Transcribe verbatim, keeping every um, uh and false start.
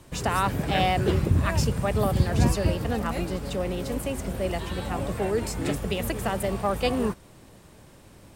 Staff, um, actually quite a lot of nurses are leaving and having to join agencies because they literally can't afford just the basics, as in parking.